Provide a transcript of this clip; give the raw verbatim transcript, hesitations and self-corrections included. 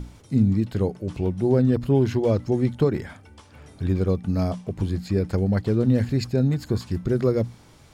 In vitro oplodovanie продолжуваат во Викторија. Лидерот на опозицијата во Македонија Христијан Мицкоски предлага